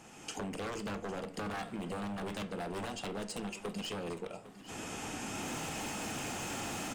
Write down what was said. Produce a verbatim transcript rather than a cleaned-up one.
Controls de cobertura milloren l'hàbitat de la vida salvatge en l'explotació agrícola.